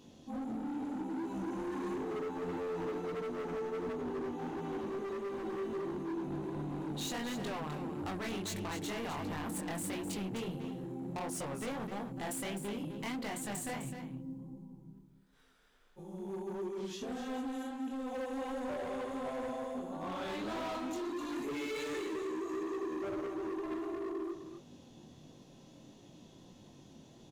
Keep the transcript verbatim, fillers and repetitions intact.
Shenandoah, arranged by J. Althouse, S A T B. Also available, S A B and S S A. Oh, Shenandoah, I long to hear you.